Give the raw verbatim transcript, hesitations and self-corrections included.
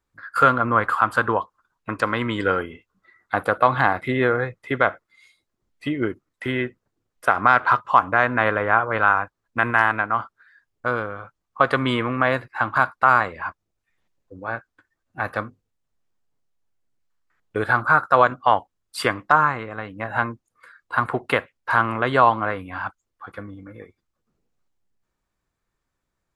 เครื่องอำนวยความสะดวกมันจะไม่มีเลยอาจจะต้องหาที่ที่แบบที่อื่นที่สามารถพักผ่อนได้ในระยะเวลานานๆนะเนาะเออพอจะมีมั้งไหมทางภาคใต้อะครับผมว่าอาจจะหรือทางภาคตะวันออกเฉียงใต้อะไรอย่างเงี้ยทางทางภูเก็ตทางระยองอะไรอย่างเงี้ยครับพอจะมีไหมเอ่ย